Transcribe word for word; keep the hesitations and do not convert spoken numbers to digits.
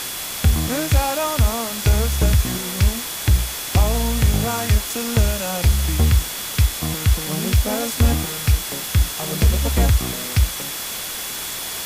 'Cause I don't understand you. Oh, you are yet to learn how to speak. When we first met, I will never forget.